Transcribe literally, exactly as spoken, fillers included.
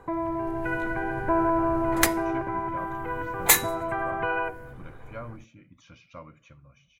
Ciepły wiatr występował, które chwiały się i trzeszczały w ciemności.